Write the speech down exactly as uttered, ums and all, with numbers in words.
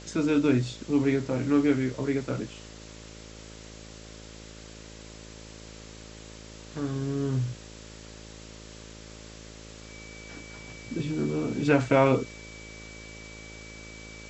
Fazer dois, obrigatório, não havia obrigatórios. Hum. Deixa eu ver. Já foi.